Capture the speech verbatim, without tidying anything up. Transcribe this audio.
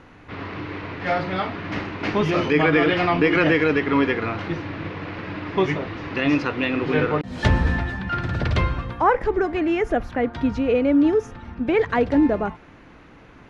क्या इसका नाम? देख रहे देख रहे देख रहे देख रहे देख रहे मैं देख रहा हूँ। जाएंगे साथ में आएंगे। और खबरों के लिए सब्सक्राइब कीजिए N M news, bell icon दबा।